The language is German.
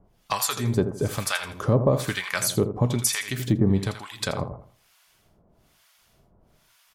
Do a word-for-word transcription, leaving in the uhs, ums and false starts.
Außerdem setzt er von seinem Körper für den Gastwirt potenziell giftige Metabolite ab.